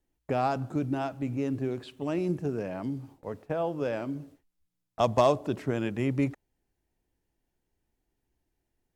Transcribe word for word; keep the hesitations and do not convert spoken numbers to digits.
God could not begin to explain to them or tell them about the Trinity because